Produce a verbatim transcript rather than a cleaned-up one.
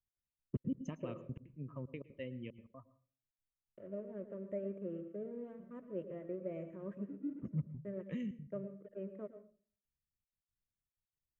Chắc là không thích không thích ô tê nhiều đúng không? Ờ, đúng rồi, công ty thì cứ hết việc là đi về thôi. Nên là công ty không.